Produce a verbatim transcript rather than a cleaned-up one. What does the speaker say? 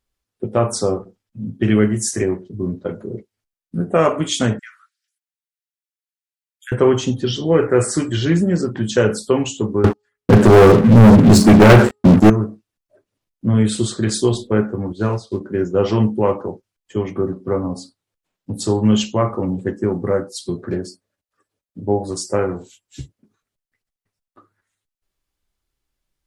пытаться переводить стрелки, будем так говорить. Это обычное дело. Это очень тяжело. Это суть жизни заключается в том, чтобы этого ну, избегать, не делать. Но Иисус Христос поэтому взял свой крест. Даже Он плакал. Что уж говорить про нас. Он целую ночь плакал, не хотел брать свой крест. Бог заставил.